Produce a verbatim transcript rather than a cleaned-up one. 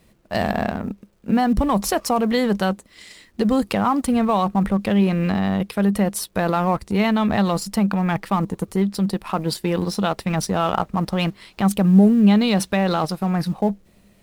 Eh, men på något sätt så har det blivit att det brukar antingen vara att man plockar in eh, kvalitetsspelare rakt igenom, eller så tänker man mer kvantitativt som typ Huddersfield och sådär tvingas göra, att man tar in ganska många nya spelare, så får man liksom hopp,